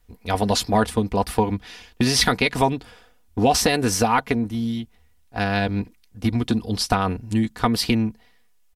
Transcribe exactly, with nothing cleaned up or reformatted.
ja, van dat smartphone-platform. Dus eens gaan kijken van, wat zijn de zaken die, um, die moeten ontstaan? Nu, ik ga misschien